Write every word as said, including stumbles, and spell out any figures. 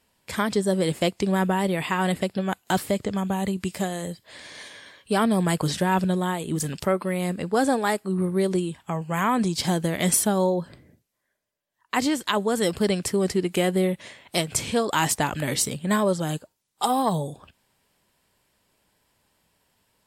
conscious of it affecting my body or how it affected my, affected my body, because y'all know Mike was driving a lot. He was in the program. It wasn't like we were really around each other. And so I just, I wasn't putting two and two together until I stopped nursing. And I was like, oh,